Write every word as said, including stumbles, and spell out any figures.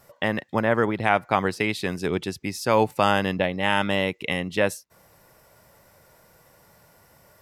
And whenever we'd have conversations, it would just be so fun and dynamic and just